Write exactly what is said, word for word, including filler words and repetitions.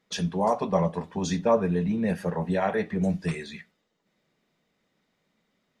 accentuato dalla tortuosità delle linee ferroviarie piemontesi.